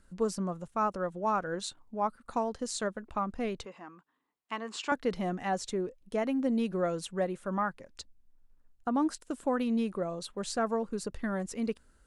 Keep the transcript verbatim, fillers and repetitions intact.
bosom of the Father of Waters, Walker called his servant Pompey to him and instructed him as to getting the Negroes ready for market. Amongst the forty Negroes were several whose appearance indicated